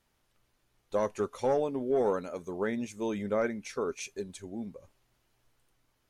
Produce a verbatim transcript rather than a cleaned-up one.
Doctor Colin Warren of the Rangeville Uniting Church in Toowoomba.